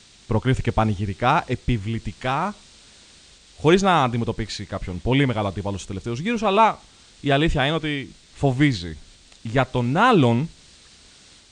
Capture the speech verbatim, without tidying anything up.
προκρίθηκε πανηγυρικά, επιβλητικά, χωρίς να αντιμετωπίσει κάποιον πολύ μεγάλο αντίπαλο στους τελευταίους γύρους, αλλά η αλήθεια είναι ότι φοβίζει. Για τον άλλον,